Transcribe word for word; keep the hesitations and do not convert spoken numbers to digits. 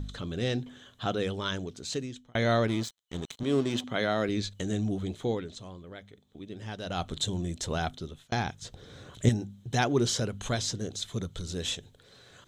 coming in, how they align with the city's priorities and the community's priorities, and then moving forward. It's all on the record. We didn't have that opportunity till after the fact. And that would have set a precedence for the position.